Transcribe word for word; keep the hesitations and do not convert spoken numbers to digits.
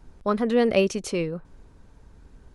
one hundred eighty-two.